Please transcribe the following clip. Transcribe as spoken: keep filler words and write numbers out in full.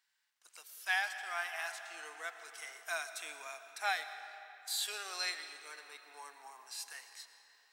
But the faster I ask you to replicate, uh, to uh, type, sooner or later you're going to make more and more mistakes.